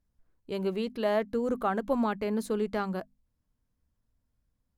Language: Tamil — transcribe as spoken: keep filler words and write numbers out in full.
எங்க வீட்ல டூருக்கு அனுப்ப மாட்டேன்னு சொல்லிட்டாங்க.